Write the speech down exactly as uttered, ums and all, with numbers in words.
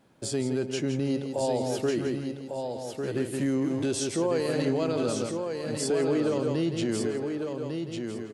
that you need all three. That if you destroy any one of them and say we don't need you,